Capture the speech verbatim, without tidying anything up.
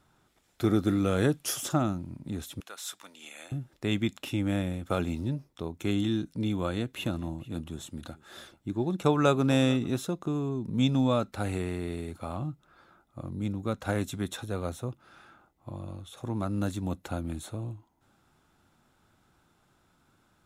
드르들라의 추상이었습니다. 스브니의 데이비드 킴의 바이올린, 또 게일 니와의 피아노 연주였습니다. 이 곡은 겨울 나그네에서 그 민우와 다혜가 어, 민우가 다혜 집에 찾아가서 어, 서로 만나지 못하면서